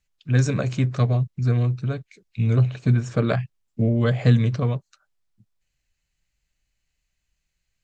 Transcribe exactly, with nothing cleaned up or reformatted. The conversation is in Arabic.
لازم أكيد طبعا زي ما قلت لك نروح لكبدة الفلاح وحلمي طبعا.